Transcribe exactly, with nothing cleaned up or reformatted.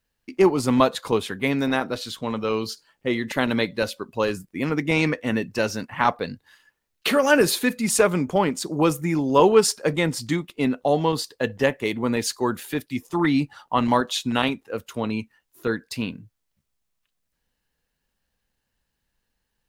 it was a much closer game than that. That's just one of those, hey, you're trying to make desperate plays at the end of the game, and it doesn't happen. Carolina's fifty-seven points was the lowest against Duke in almost a decade when they scored fifty-three on March ninth of twenty thirteen.